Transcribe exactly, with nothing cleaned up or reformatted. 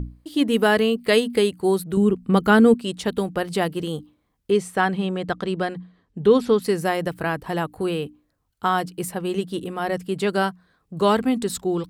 की दीवारें कई कई कोस दूर मकानों की छतों पर जा गिरीं। इस सानहे में तकरीबन दो सौ से ज़ायद अफराद हलाक हुए। आज इस हवेली की इमारत की जगह गवर्नमेंट स्कूल